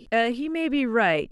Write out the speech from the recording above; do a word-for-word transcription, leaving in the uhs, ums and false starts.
Uh, he may be right.